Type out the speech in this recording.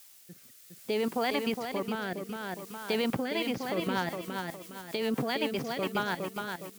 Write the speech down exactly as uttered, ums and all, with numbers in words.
They've been planning this for months. They've been planning this for months. They've been planning this for months.